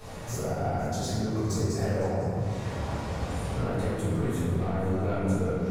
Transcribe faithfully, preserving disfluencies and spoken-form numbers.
Uh, just looked at his head on. And I kept him pretty. I learned that